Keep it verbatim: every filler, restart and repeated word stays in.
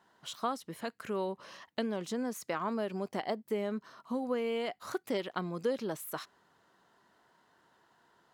أشخاص بيفكروا أنه الجنس بعمر متقدم هو خطر أم مضر للصحة.